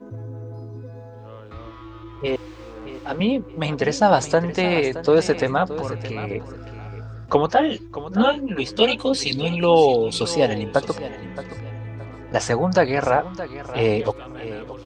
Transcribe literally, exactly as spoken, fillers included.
Eh, a mí me interesa bastante todo este tema porque, como tal, no en lo histórico, sino en lo social, el impacto. La Segunda Guerra eh,